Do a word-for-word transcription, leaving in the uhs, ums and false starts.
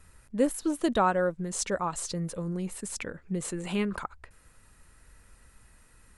This was the daughter of Mister Austen's only sister, Missus Hancock.